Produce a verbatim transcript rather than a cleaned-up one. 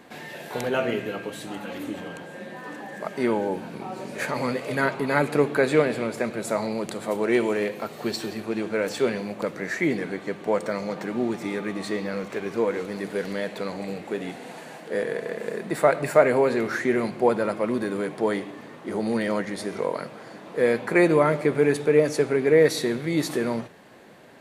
Come la vede la possibilità di fusione? Io, diciamo, in, in altre occasioni sono sempre stato molto favorevole a questo tipo di operazioni, comunque a prescindere, perché portano contributi, ridisegnano il territorio, quindi permettono comunque di, eh, di, fa, di fare cose e uscire un po' dalla palude dove poi i comuni oggi si trovano. Eh, credo anche per esperienze pregresse e viste, non